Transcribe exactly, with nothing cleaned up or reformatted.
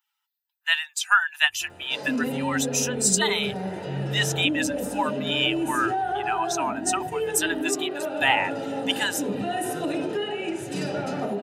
that in turn that should mean that reviewers should say, this game isn't for me, or, you know, so on and so forth, instead of this game is bad. Because